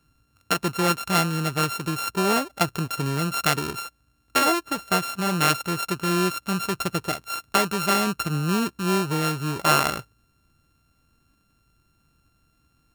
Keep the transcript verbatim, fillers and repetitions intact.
at the Georgetown University School of Continuing Studies. Their professional master's degrees and certificates are designed to meet you where you are.